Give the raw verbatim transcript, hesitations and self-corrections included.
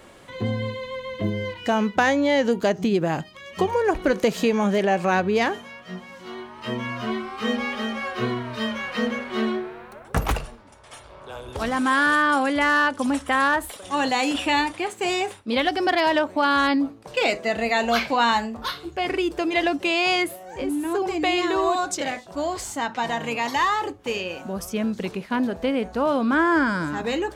Campaña educativa. ¿Cómo nos protegemos de la rabia? Hola, Ma, hola, ¿cómo estás? Hola, hija, ¿qué haces? Mira lo que me regaló Juan. ¿Qué te regaló Juan? Un perrito, mira lo que es. Es no un peluche. Otra cosa para regalarte. Vos siempre quejándote de todo, Ma. ¿Sabés lo